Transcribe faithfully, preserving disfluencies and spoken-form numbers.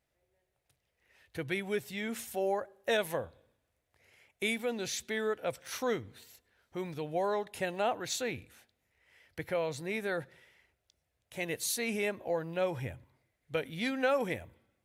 to be with you forever, even the Spirit of truth, whom the world cannot receive, because neither can it see him or know him. But you know him,